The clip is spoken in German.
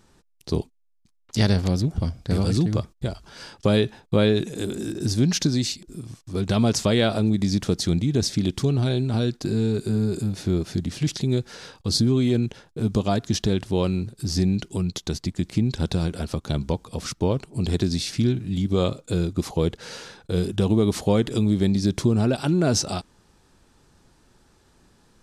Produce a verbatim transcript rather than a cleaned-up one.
So. Ja, der war super. Der, der war, war super, ja. Weil, weil äh, es wünschte sich, weil damals war ja irgendwie die Situation die, dass viele Turnhallen halt äh, für, für die Flüchtlinge aus Syrien äh, bereitgestellt worden sind und das dicke Kind hatte halt einfach keinen Bock auf Sport und hätte sich viel lieber äh, gefreut, äh, darüber gefreut, irgendwie, wenn diese Turnhalle anders